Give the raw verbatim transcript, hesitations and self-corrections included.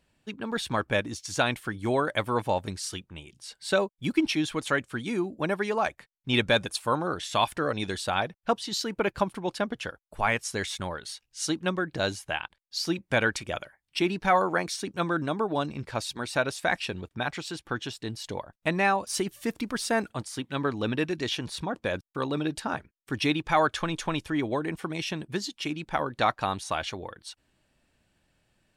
Sleep Number Smart Bed is designed for your ever-evolving sleep needs, so you can choose what's right for you whenever you like. Need a bed that's firmer or softer on either side? Helps you sleep at a comfortable temperature. Quiets their snores. Sleep Number does that. Sleep better together. J D Power ranks Sleep Number number one in customer satisfaction with mattresses purchased in-store. And now, save fifty percent on Sleep Number Limited Edition Smart Beds for a limited time. For J D Power twenty twenty-three award information, visit j d power dot com slash awards.